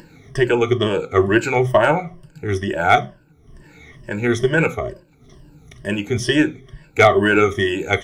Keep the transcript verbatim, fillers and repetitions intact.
Take a look at the original file. Here's the app, and here's the minified. And you can see it got rid of the